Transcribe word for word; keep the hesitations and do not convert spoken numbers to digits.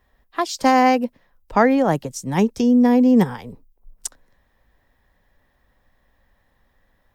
Hashtag party like it's nineteen ninety-nine.